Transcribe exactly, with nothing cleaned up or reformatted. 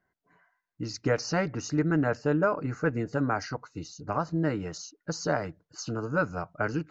Yezger Saɛid U Sliman ar tala, yufa din tameɛcuqt-is, dɣa tenna-as: A Saɛid, tessneḍ baba, rzu-d